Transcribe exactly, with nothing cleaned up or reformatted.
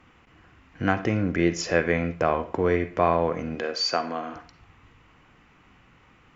Nothing beats having Tau Kwa Pau in the summer.